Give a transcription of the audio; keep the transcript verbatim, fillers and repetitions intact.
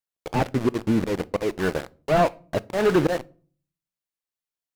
have to get a duvet to play at your event. Well, a standard event